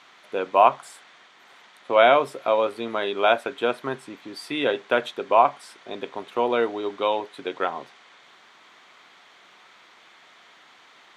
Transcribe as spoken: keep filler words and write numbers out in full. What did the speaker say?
the box. So as I was doing my last adjustments, if you see, I touch the box and the controller will go to the ground.